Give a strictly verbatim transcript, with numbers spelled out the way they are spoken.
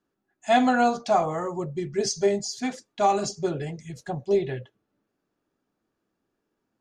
Emerald Tower would be Brisbane's fifth tallest building if completed.